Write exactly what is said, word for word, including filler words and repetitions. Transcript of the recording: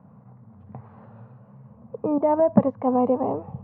давай поразговариваем